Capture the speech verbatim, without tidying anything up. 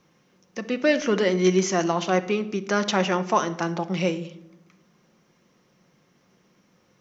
the people included in the list are Law Shau Ping Peter Chia Cheong Fook and Tan Tong Hye